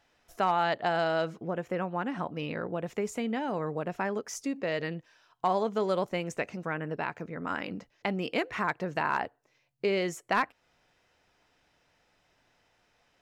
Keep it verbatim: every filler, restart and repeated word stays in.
thought of what if they don't want to help me, or what if they say no, or what if I look stupid, and all of the little things that can run in the back of your mind. And the impact of that is that